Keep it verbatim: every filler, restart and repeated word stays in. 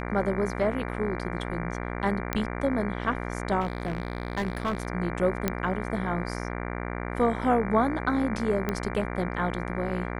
Mother was very cruel to the twins, and beat them and half-starved them, and constantly drove them out of the house, for her one idea was to get them out of the way.